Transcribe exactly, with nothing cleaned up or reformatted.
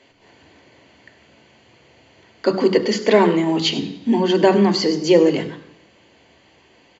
Какой-то ты странный очень. Мы уже давно все сделали.